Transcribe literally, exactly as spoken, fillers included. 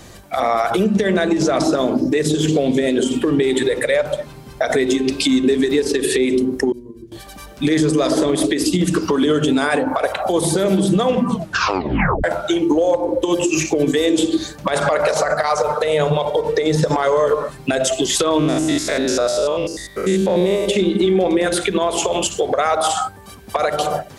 a internalização desses convênios por meio de decreto. Acredito que deveria ser feito por legislação específica, por lei ordinária, para que possamos não em bloco todos os convênios, mas para que essa casa tenha uma potência maior na discussão, na fiscalização, principalmente em momentos que nós somos cobrados para que